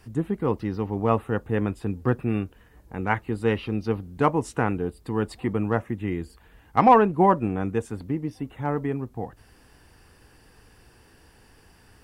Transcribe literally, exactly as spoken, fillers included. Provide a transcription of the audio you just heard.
difficulties over welfare payments in Britain and accusations of double standards towards Cuban refugees. I'm Oren Gordon, and this is B B C Caribbean Report.